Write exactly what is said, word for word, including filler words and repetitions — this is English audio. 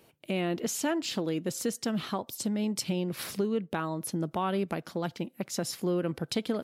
And essentially, the system helps to maintain fluid balance in the body by collecting excess fluid and particulate